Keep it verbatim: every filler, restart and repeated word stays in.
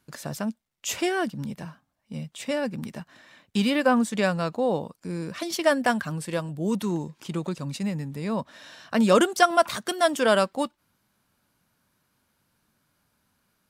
사상 최악입니다. 예, 최악입니다. 일일 강수량하고 그 한 시간당 강수량 모두 기록을 경신했는데요. 아니 여름장마 다 끝난 줄 알았고